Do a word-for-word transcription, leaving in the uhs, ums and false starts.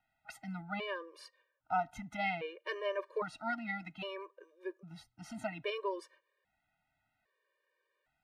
and the Rams uh, today. And then, of course, earlier the game, the, the, the Cincinnati Bengals